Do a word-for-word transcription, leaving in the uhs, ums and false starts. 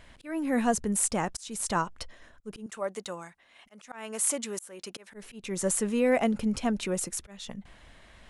Hearing her husband's steps, she stopped, looking toward the door, and trying assiduously to give her features a severe and contemptuous expression.